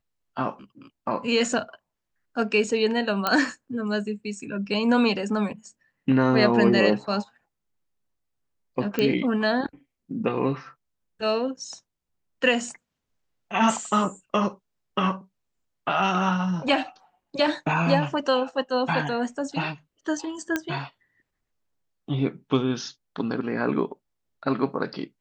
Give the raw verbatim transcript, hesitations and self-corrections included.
Oh, oh. Y eso, ok, se viene lo más, lo más difícil, ok. No mires, no mires. Voy a Nada, voy prender el vas. fósforo. Ok, Ok, una, dos. dos, tres. Ah, ah, ah, ah, ah, Ya, ya, ya, ah, fue todo, fue todo, fue ah, todo. ¿Estás bien? ah, ¿Estás bien? ¿Estás bien? ah. Y ¿puedes ponerle algo, algo para que